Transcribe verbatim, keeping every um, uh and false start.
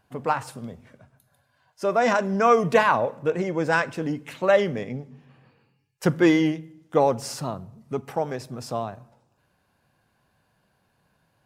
for blasphemy. So they had no doubt that he was actually claiming to be God's son, the promised Messiah.